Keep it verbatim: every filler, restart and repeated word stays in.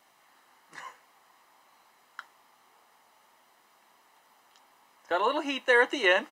Got a little heat there at the end.